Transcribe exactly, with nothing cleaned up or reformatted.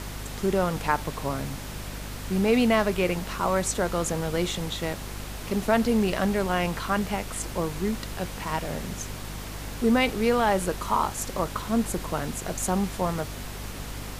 Pluto and Capricorn. We may be navigating power struggles in relationship, confronting the underlying context or root of patterns. We might realize the cost or consequence of some form of